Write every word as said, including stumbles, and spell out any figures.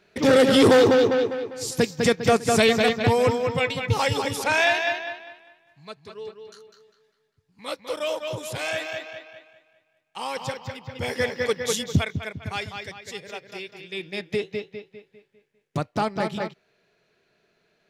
रही हो सैयद ज़ैनब बोल पड़ी भाई हुसैन मत रोक मत रोक हुसैन आज अपनी बहन को जी भर कर भाई का चेहरा देख लेने दे पता नहीं